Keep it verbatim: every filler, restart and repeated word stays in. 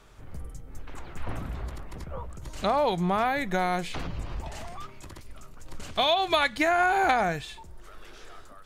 Oh my gosh. Oh my gosh.